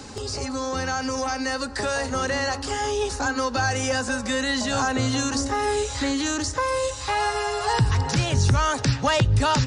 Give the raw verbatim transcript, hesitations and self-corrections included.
Even when I knew I never could, know that I can't find nobody else as good as you. I need you to stay, need you to stay. I get drunk, wake up.